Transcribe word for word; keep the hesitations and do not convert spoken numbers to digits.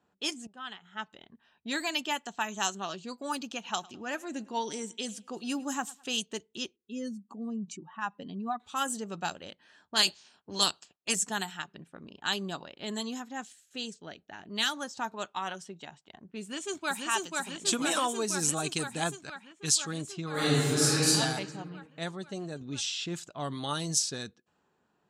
It's gonna happen. You're gonna get the five thousand dollars. You're going to get healthy. Whatever the goal is, is go- you will have faith that it is going to happen, and you are positive about it. Like, look, it's gonna happen for me. I know it. And then you have to have faith like that. Now let's talk about auto-suggestion, because this is where habits. Is where, to me, always is like it. That strength here is everything that we shift our mindset